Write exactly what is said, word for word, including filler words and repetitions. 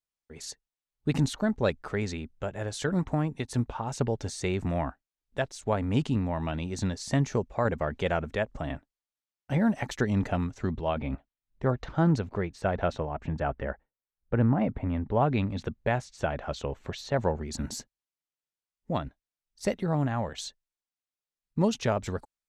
We can scrimp like crazy, but at a certain point, it's impossible to save more. That's why making more money is an essential part of our get-out-of-debt plan. I earn extra income through blogging. There are tons of great side hustle options out there, but in my opinion, blogging is the best side hustle for several reasons. One, set your own hours. Most jobs require